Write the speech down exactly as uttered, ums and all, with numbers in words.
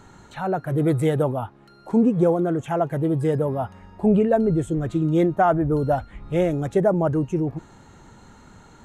chala kadebe zedoga kungi gewanalo chala kadebe zedoga kungi lammi disu ngachi nyen tabe beuda he ngacheda maduchiru